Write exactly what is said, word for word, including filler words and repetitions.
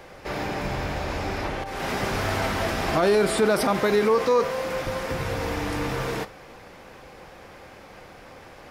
Air sudah sampai di lutut.